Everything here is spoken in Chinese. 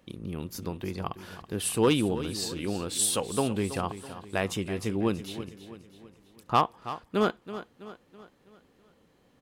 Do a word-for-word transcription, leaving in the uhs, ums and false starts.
你用自动对焦，对，所以我们使用了手动对焦来解决这个问题。好，那么那么那么那么